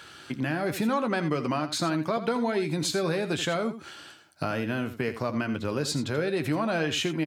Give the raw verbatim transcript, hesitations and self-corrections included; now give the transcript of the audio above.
Now, if you're not a member of the Mark Steyn Club, don't worry, you can still hear the show. Uh, you don't have to be a club member to listen to it. If you want to shoot me